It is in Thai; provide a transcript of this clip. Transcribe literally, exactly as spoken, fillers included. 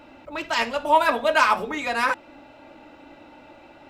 ไม่แต่งแล้วพ่อแม่ผมก็ด่าผมอีกนะ